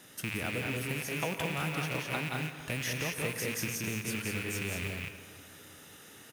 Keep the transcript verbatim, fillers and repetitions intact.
Ja, aber du fängst automatisch auch an, dein Stoffwechselsystem zu reduzieren.